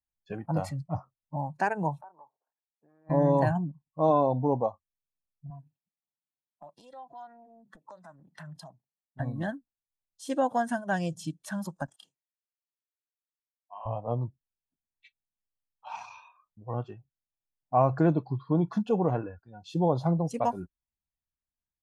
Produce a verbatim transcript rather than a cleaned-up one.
재밌다. 아무튼 아. 어 다른 거. 음 내가 어. 한 어어 물어봐. 어. 어 일억 원 복권 당 당첨 음. 아니면 십억 원 상당의 집 상속받기. 아 나는 뭘 하지? 아 그래도 그 돈이 큰 쪽으로 할래. 그냥 십억 원 십억? 상속받을